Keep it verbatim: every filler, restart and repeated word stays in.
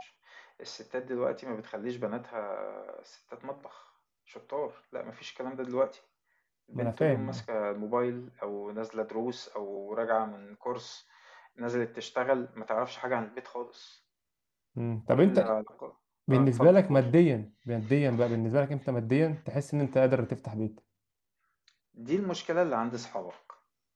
الستات دلوقتي ما بتخليش بناتها ستات مطبخ شطار، لا مفيش الكلام ده دلوقتي. ما انا البنت طول يوم فاهم. ماسكة الموبايل أو نازلة دروس أو راجعة من كورس، نزلت تشتغل ما تعرفش حاجة عن البيت خالص. مم. طب كل انت علاقة. اه بالنسبه اتفضل لك قول. ماديا ماديا بقى، بالنسبه لك انت ماديا تحس ان انت قادر تفتح بيت؟ دي المشكلة اللي عند صحابك.